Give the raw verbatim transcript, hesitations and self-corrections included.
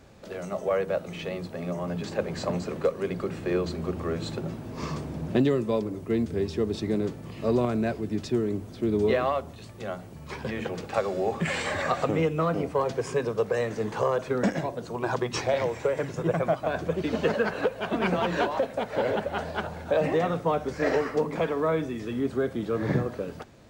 They're not worried about the machines being on, they're just having songs that have got really good feels and good grooves to them. And your involvement with Greenpeace, you're obviously going to align that with your touring through the world? Yeah, I just, you know, usual tug-of-war. A mere ninety-five percent of the band's entire touring profits will now be channeled to Amsterdam. The other five percent will, will go to Rosie's, a youth refuge on the Gold Coast.